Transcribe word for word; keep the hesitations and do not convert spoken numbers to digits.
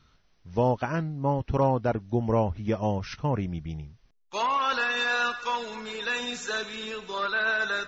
واقعا ما تو را در گمراهی آشکاری می‌بینیم. قال یا قوم لیس بی ضلالة